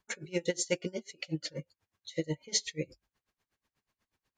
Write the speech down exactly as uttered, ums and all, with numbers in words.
contributed significantly to the history.